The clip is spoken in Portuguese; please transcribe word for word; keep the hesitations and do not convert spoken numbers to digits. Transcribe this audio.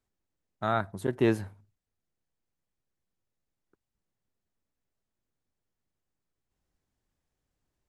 Ah, com certeza.